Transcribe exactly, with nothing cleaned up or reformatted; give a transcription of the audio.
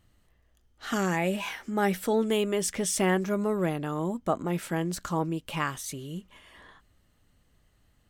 Hi, my full name is Cassandra Moreno, but my friends call me Cassie.